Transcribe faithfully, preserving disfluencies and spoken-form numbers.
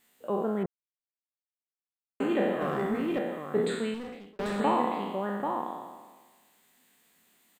openly agreed upon, agreed upon between the people involved.